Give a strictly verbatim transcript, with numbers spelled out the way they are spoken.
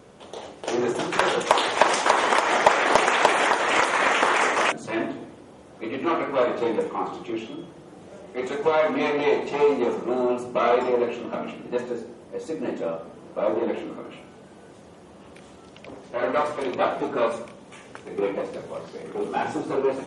Consent. We did not require a change of constitution. It required merely a change of rules by the Election Commission, just as a signature by the Election Commission. Paradoxically, that took us the greatest effort. It was massive service.